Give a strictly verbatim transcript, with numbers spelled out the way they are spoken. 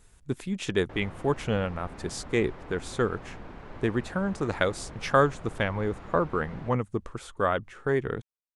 The fugitive being fortunate enough to escape their search, they returned to the house and charged the family with harboring one of the proscribed traitors.